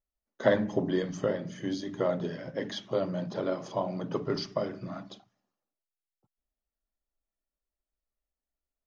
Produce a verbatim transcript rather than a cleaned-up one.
Kein Problem für einen Physiker, der experimentelle Erfahrung mit Doppelspalten hat.